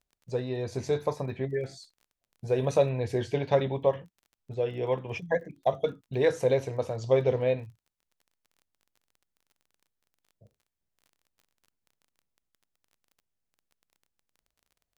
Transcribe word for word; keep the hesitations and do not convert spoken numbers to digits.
زي سلسله فاست اند فيوريوس، زي مثلا سلسله هاري بوتر، زي برضه مش حاجات عارفه اللي هي السلاسل مثلا سبايدر مان.